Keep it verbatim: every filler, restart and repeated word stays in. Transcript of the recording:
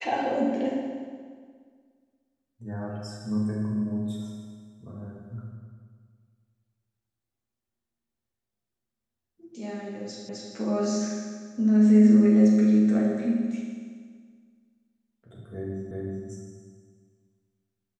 La otra. Diablos, no tengo muchos, la verdad. Diablo, su esposa. No se sube la espiritualmente. ¿Pero qué dice? ¿Qué dices?